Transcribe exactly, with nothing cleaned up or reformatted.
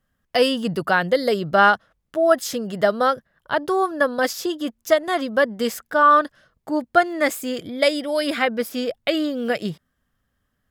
ꯑꯩꯒꯤ ꯗꯨꯀꯥꯟꯗ ꯂꯩꯕ ꯄꯣꯠꯁꯤꯡꯒꯤꯗꯃꯛ ꯑꯗꯣꯝꯅ ꯃꯁꯤꯒꯤ ꯆꯠꯅꯔꯤꯕ ꯗꯤꯁꯀꯥꯎꯟꯠ ꯀꯨꯄꯟ ꯑꯁꯤ ꯂꯩꯔꯣꯏ ꯍꯥꯏꯕꯁꯤ ꯑꯩ ꯉꯛꯏ꯫